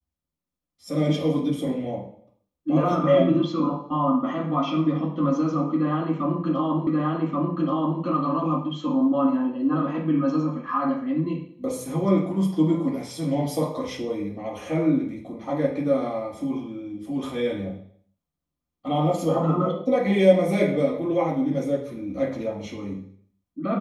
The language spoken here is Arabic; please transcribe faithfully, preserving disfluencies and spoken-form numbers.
بس انا ماليش قوي في الدبس الرمان. لا معرفش انا بحب بقى. دبس الرمان، بحبه عشان بيحط مزازه وكده يعني، فممكن اه كده يعني، فممكن اه ممكن اجربها بدبس الرمان يعني، لان انا بحب المزازه في الحاجه، فاهمني. بس هو الكول سلو بيكون اساسا ان هو مسكر شويه مع الخل، بيكون حاجه كده فوق ال- فوق الخيال يعني. انا عن نفسي بحبه، لا بس قلت لك هي مزاج بقى، كل واحد وليه مزاج في الاكل يعني شويه. لا